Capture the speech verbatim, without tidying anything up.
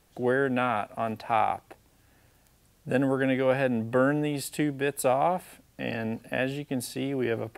square knot on top. Then we're going to go ahead and burn these two bits off, and as you can see, we have a